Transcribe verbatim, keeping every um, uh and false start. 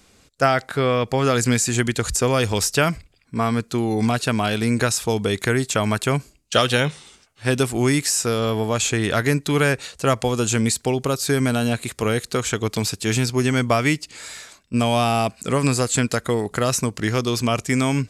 tak povedali sme si, že by to chcelo aj hostia. Máme tu Maťa Majlinga z Flow Bakery. Čau, Maťo. Čaute. Head of ú iks vo vašej agentúre. Treba povedať, že my spolupracujeme na nejakých projektoch, však o tom sa tiež dnes budeme baviť. No a rovno začnem takou krásnou príhodou s Martinom.